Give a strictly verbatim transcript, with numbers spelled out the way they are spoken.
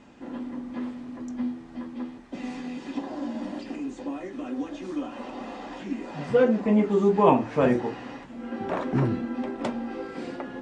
Задника не по зубам шарику.